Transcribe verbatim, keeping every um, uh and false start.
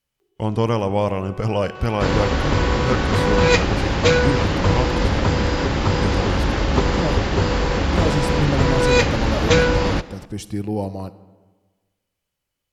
on todella vaarallinen pelaaja, pelaaja hyökkäys Suomeen. Joo, siis nimenomaan se, että pystyy luomaan